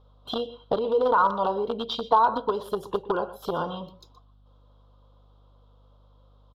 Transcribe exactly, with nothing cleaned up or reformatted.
ti riveleranno la veridicità di queste speculazioni.